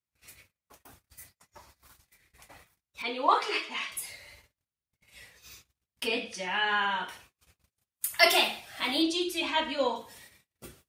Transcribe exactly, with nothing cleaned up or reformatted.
Can you walk like that? Good job. Okay, I need you to have your